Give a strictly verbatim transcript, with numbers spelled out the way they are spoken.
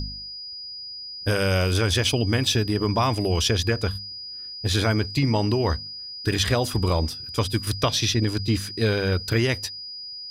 Uh, er zijn zeshonderd mensen die hebben een baan verloren, zesendertig. En ze zijn met tien man door. Er is geld verbrand. Het was natuurlijk een fantastisch innovatief uh, traject.